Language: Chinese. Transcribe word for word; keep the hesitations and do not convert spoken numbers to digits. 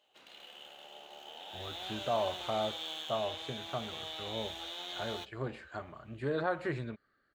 我知道它到线上有的时候才有机会去看嘛。你觉得它剧情怎么？